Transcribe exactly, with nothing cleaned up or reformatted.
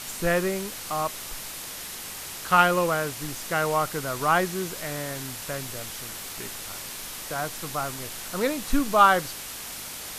setting up Kylo as the Skywalker that rises and Ben Dempson big time. That's the vibe I'm getting. I'm getting two vibes